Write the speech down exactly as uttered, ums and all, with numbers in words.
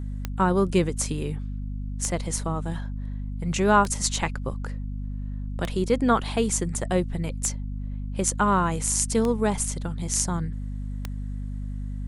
"I will give it to you," said his father, and drew out his checkbook. But he did not hasten to open it. His eyes still rested on his son.